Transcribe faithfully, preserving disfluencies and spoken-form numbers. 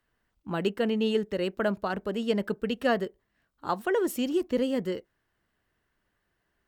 மடிக்கணினியில் திரைப்படம் பார்ப்பது எனக்குப் பிடிக்காது. அவ்வளவு சிறிய திரை அது.